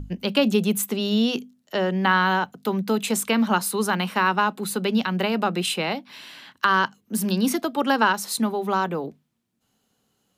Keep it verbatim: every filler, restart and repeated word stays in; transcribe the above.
jaké dědictví na tomto Českém hlasu zanechává působení Andreje Babiše a změní se to podle vás s novou vládou?